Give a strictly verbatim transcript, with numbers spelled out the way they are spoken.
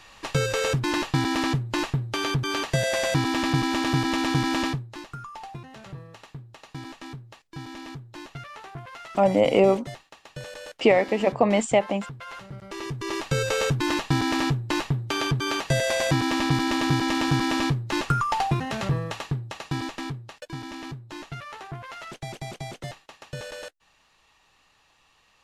Olha, eu. Pior que eu já comecei a pensar.